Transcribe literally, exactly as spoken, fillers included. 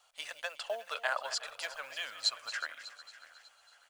He had been told that Atlas could give him news of the tree.